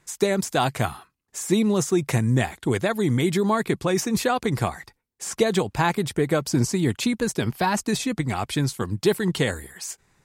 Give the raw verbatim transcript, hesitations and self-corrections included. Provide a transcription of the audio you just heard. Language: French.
Stamps dot com. Seamlessly connect with every major marketplace and shopping cart. Schedule package pickups and see your cheapest and fastest shipping options from different carriers.